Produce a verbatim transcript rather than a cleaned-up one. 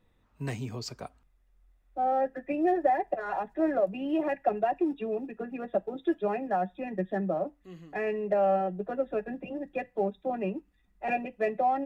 नहीं हो सका। Uh, the thing is that uh, after Lobby had come back in June because he was supposed to join last year in December, mm-hmm. and uh, because of certain things it kept postponing, and it went on